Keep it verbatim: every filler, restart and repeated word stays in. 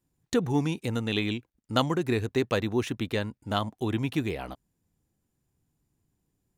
ഒറ്റഭൂമി എന്ന നിലയിൽ നമ്മുടെ ഗ്രഹത്തെ പരിപോഷിപ്പിക്കാൻ നാം ഒരുമിക്കുകയാണ്.